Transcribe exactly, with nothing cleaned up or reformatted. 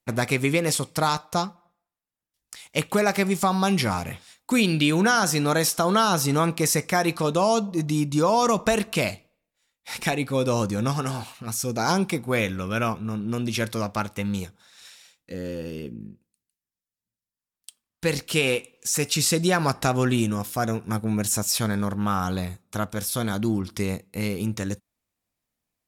che vi viene sottratta è quella che vi fa mangiare. Quindi un asino resta un asino anche se carico d'od- di, di oro, perché? Carico d'odio, no no, assolutamente, anche quello, però non, non di certo da parte mia. Eh, perché se ci sediamo a tavolino a fare una conversazione normale tra persone adulte e intellettuali,